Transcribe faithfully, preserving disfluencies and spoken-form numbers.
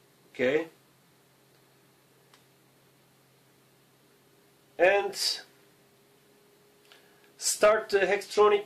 Okay, and start the Hextronic